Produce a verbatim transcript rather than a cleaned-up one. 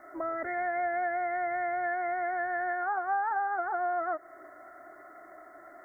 मारे